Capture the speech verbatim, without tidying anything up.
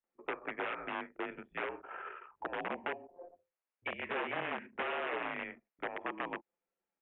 su actividad física y social como grupo, y de ahí está eh, con nosotros